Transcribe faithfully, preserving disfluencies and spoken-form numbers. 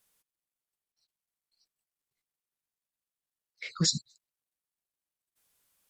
Che cosa?